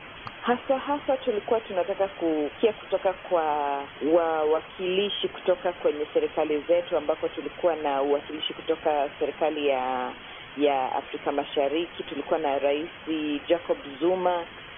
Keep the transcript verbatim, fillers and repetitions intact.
Hasa hasa tulikuwa tunataka kusikia kutoka kwa wawakilishi kutoka kwenye serikali zetu, ambako tulikuwa na uwakilishi kutoka serikali ya ya Afrika Mashariki. Tulikuwa na Rais Jacob Zuma,